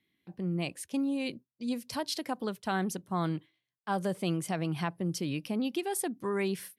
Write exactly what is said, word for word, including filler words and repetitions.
happen next? Can you, you've touched a couple of times upon other things having happened to you. Can you give us a brief